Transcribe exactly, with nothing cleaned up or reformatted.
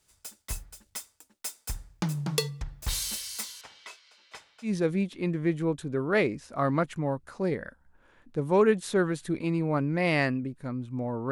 of each individual to the race are much more clear. Devoted service to any one man becomes more rare.